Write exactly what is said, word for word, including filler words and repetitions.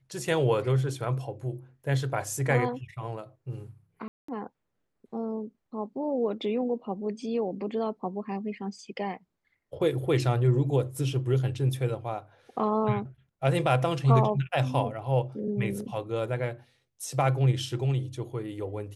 之前我都是喜欢跑步，但是把膝盖给跑啊伤了。嗯，啊，嗯，跑步我只用过跑步机，我不知道跑步还会伤膝盖。会会伤，就如果姿势不是很正确的话，哦，而且你把它当成一个真跑的爱好，步，然后每次嗯，跑个大概七八公里、十公里就会有问题。